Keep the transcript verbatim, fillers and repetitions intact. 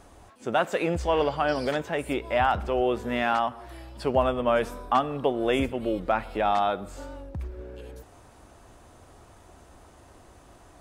So that's the inside of the home. I'm going to take you outdoors now to one of the most unbelievable backyards